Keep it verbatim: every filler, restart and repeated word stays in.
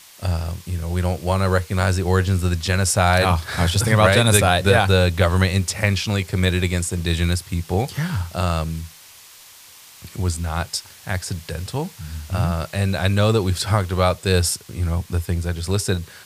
Um, you know, we don't want to recognize the origins of the genocide. Oh, I was just thinking about right? genocide. The, the, yeah. the government intentionally committed against indigenous people. Yeah. Um, it was not accidental. Mm-hmm. Uh, and I know that we've talked about this, you know, the things I just listed